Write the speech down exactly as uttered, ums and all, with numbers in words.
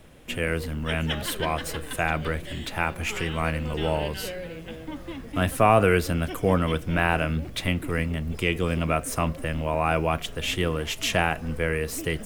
chairs and random swaths of fabric and tapestry lining the walls. My father is in the corner with Madam, tinkering and giggling about something while I watch the Sheilas chat in various states